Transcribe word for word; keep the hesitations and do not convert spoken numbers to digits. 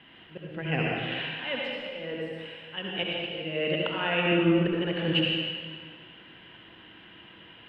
Good for him. I have two kids. I'm educated. I'm in a country